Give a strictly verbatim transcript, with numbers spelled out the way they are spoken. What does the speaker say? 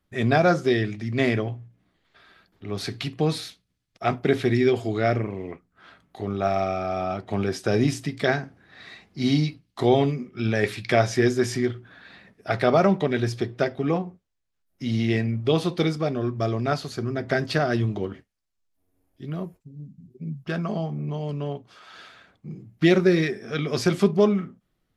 en aras del dinero, los equipos han preferido jugar con la, con la estadística y con la eficacia, es decir, acabaron con el espectáculo y en dos o tres bano- balonazos en una cancha hay un gol. Y no, ya no, no, no, pierde, o sea, el fútbol.